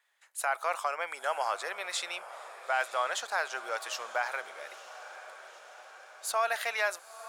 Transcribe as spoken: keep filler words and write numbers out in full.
سرکار خانم مینا مهاجر می‌نشینیم و از دانش و تجربیاتشون بهره میبریم. سوال خیلی از